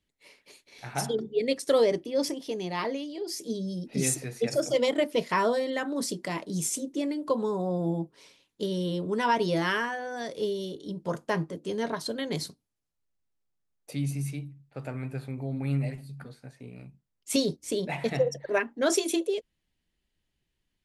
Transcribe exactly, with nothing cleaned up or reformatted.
Ajá. Son bien extrovertidos en general ellos y, y Sí, sí, sí, es eso se cierto. ve reflejado en la música y sí tienen como eh, una variedad eh, importante. Tienes razón en eso. Sí, sí, sí, totalmente son como muy enérgicos, así. Sí, sí, eso es verdad. No, sí, sí,